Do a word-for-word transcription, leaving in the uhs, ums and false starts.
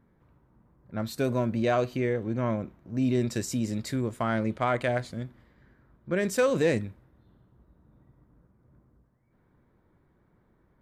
And I'm still going to be out here. We're going to lead into season two of Finally Podcasting. But until then,